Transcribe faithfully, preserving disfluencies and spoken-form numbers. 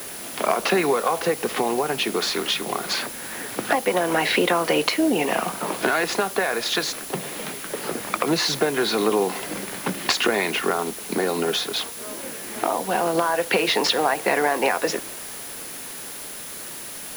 I'll tell you what, I'll take the phone. Why don't you go see what she wants? I've been on my feet all day, too, you know. No, it's not that. It's just... Uh, Missus Bender's a little strange around male nurses. Oh, well, a lot of patients are like that around the opposite...